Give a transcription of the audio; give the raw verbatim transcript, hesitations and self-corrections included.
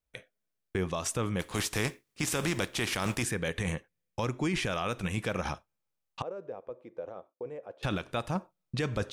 वे वास्तव में खुश थे कि सभी बच्चे शांति से बैठे हैं और कोई शरारत नहीं कर रहा। हर अध्यापक की तरह उन्हें अच्छा लगता था जब बच्चे